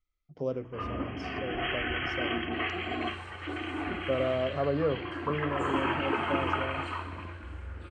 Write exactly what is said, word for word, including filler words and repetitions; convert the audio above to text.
political science. So but uh, how about you? What do you know?